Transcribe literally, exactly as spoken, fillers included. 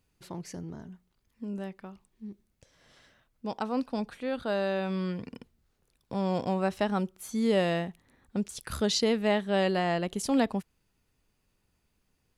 fonctionnement. D'accord. Mm. Bon, avant de conclure, euh, on, on va faire un petit, euh, un petit crochet vers euh, la, la question de la confiance.